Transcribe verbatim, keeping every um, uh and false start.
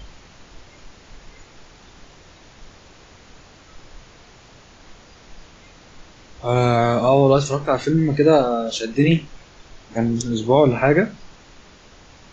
اه آه والله اتفرجت على فيلم كده شدني، كان من اسبوع ولا حاجه.